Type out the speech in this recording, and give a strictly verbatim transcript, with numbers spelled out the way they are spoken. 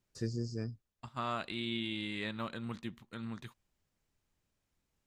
Sí, sí, sí. Ajá, y en, en, multi, en multijugador